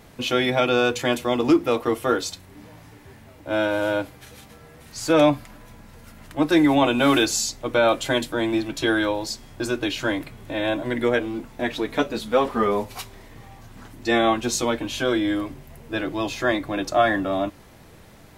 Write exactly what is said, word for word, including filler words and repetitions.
I'll show you how to transfer onto loop Velcro first. Uh, so, one thing you'll want to notice about transferring these materials is that they shrink. And I'm going to go ahead and actually cut this Velcro down just so I can show you that it will shrink when it's ironed on.